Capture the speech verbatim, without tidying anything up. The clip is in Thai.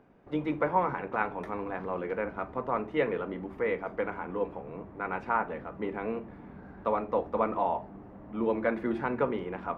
จริงๆไปห้องอาหารกลางของทางโรงแรมเราเลยก็ได้นะครับเพราะตอนเที่ยงเนี่ยเรามีบุฟเฟ่ครับเป็นอาหารรวมของนานาชาติเลยครับมีทั้งตะวันตกตะวันออกรวมกันฟิวชั่นก็มีนะครับ